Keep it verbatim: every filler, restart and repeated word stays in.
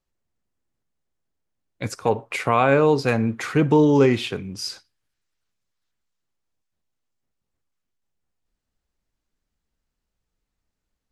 It's called Trials and Tribulations.